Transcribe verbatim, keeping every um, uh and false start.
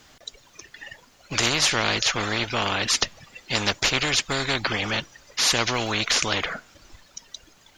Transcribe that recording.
These rights were revised in the Petersburg Agreement several weeks later.